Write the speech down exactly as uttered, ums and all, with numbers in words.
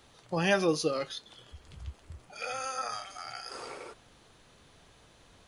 Well, Hansel sucks.